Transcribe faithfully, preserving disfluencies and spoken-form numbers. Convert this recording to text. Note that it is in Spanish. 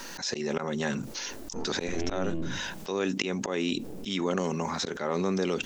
las seis de la mañana. Entonces estar todo el tiempo ahí, y bueno, nos acercaron donde los